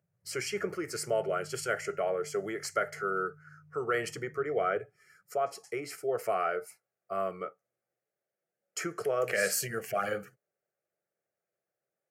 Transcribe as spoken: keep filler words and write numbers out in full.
so she completes a small blind. It's just an extra dollar. So we expect her her range to be pretty wide. Flops ace four five, um, two clubs. Okay, so you're five.